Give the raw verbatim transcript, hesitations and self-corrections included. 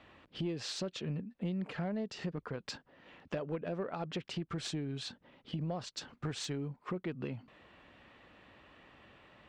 He is such an incarnate hypocrite that whatever object he pursues, he must pursue crookedly.